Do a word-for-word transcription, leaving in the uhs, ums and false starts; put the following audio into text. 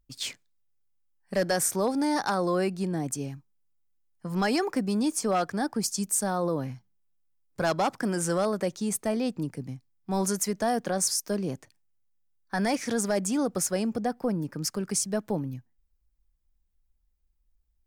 Родословная алоэ Геннадия. В моем кабинете у окна кустится алоэ. Прабабка называла такие столетниками, мол, зацветают раз в сто лет. Она их разводила по своим подоконникам, сколько себя помню.